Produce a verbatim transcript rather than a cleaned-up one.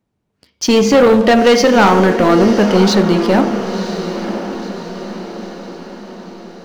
Cheese room ടെമ്പറേച്ചറിലാവണം കേട്ടോ, അതും പ്രത്യേകം ശ്രദ്ധിക്കുക.